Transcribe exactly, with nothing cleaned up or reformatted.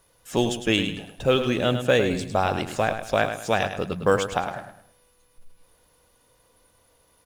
Full speed, totally unfazed by the flap, flap, flap of the burst tire.